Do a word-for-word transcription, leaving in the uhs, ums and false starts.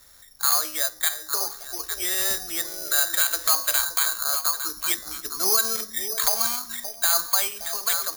ឲ្យកាត់ទោសពួកយើងមានថ្នាក់ដឹកនាំគណៈបកសង្គ្រោះជាតិមួយចំនួនធំដើម្បីធ្វើម៉េចកុំ